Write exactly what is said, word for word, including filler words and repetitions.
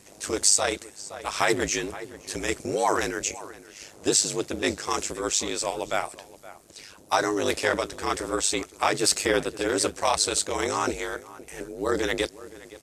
to excite the hydrogen to make more energy. This is what the big controversy is all about. I don't really care about the controversy. I just care that there is a process going on here, and we're going to get